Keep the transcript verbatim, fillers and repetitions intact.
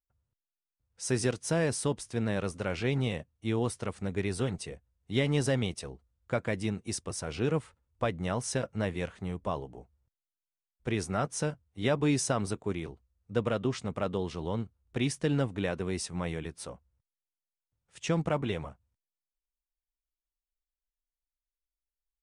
Созерцая собственное раздражение и остров на горизонте, я не заметил, как один из пассажиров поднялся на верхнюю палубу. Признаться, я бы и сам закурил, добродушно продолжил он, пристально вглядываясь в мое лицо. В чем проблема?